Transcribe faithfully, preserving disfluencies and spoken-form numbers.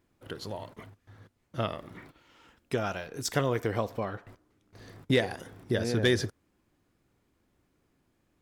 as long. Um, Got it. It's kind of like their health bar. Yeah. Yeah. yeah. So basically,